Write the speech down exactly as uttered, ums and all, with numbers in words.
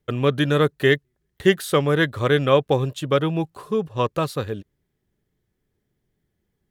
ଜନ୍ମଦିନର କେକ୍ ଠିକ୍ ସମୟରେ ଘରେ ନ ପହଞ୍ଚିବାରୁ ମୁଁ ଖୁବ୍ ହତାଶ ହେଲି।